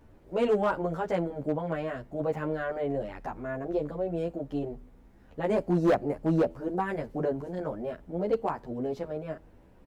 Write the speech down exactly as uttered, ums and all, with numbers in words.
ไม่รู้อะมึงเข้าใจมุมกูบ้างไหมอะกูไปทำงานเหนื่อยอะกลับมาน้ำเย็นก็ไม่มีให้กูกินแล้วเนี่ยกูเหยียบเนี่ยกูเหยียบพื้นบ้านเนี่ยกูเดินพื้นถนนเนี่ยมึงไม่ได้กวาดถูเลยใช่ไหมเนี่ย